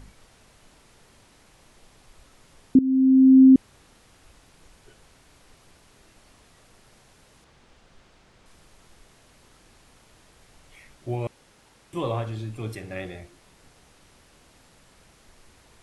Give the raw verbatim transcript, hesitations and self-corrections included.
我做的话就是做简单一点，